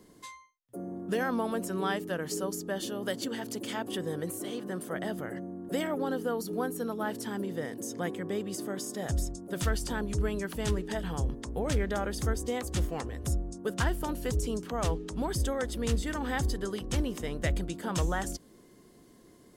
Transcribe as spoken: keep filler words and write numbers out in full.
There are moments in life that are so special that you have to capture them and save them forever. They are one of those once-in-a-lifetime events, like your baby's first steps, the first time you bring your family pet home, or your daughter's first dance performance. With iPhone fifteen Pro, more storage means you don't have to delete anything that can become a lasting